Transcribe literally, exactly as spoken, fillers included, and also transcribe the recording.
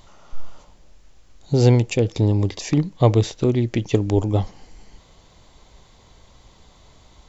замечательный мультфильм об истории петербурга